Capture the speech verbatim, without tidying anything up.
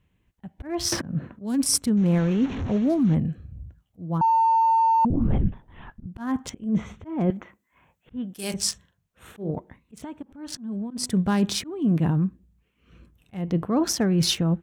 A person wants to marry a woman, one woman, but instead he gets four. It's like a person who wants to buy chewing gum at the grocery shop,